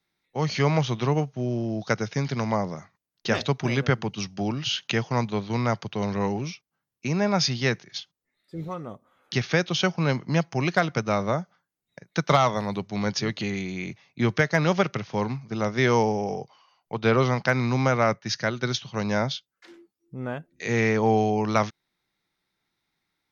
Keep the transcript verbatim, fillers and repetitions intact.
Όχι όμως τον τρόπο που κατευθύνει την ομάδα. Και ναι, αυτό που ναι, λείπει ναι. από τους Bulls και έχουν να το δουν από τον Rose είναι ένας ηγέτης. Συμφωνώ. Και φέτος έχουν μια πολύ καλή πεντάδα, τετράδα να το πούμε έτσι, okay, η οποία κάνει overperform, δηλαδή ο, ο DeRozan κάνει νούμερα της καλύτερης του χρονιάς. Ναι. Ε, ο Λαβ...